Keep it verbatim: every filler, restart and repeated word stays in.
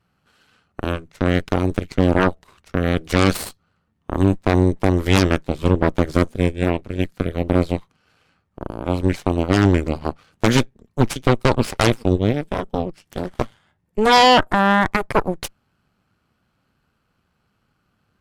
čo je country, čo je rock, čo je jazz. No, tam, tam vieme to zhruba tak zatriediť, ale pri niektorých obrazoch rozmýšľame veľmi dlho. Takže učiteľka už aj funguje ako učiteľka? No, a ako učiteľka.